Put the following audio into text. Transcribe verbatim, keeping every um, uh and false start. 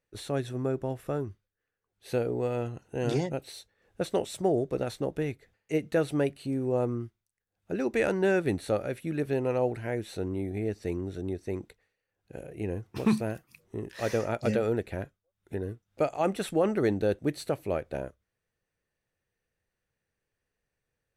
the size of a mobile phone. So uh, you know, yeah. that's that's not small, but that's not big. It does make you um, a little bit unnerving. So if you live in an old house and you hear things and you think, uh, you know, what's that? I don't I, yeah. I don't own a cat, you know. But I'm just wondering that with stuff like that,